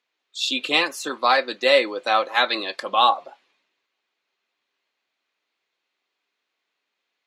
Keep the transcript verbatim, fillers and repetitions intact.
She can't survive a day without having a kebab.